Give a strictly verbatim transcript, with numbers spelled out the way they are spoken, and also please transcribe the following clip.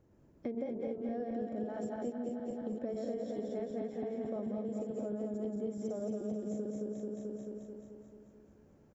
And that will be the lasting impression she left behind for many Singaporeans in this sorrowful episode.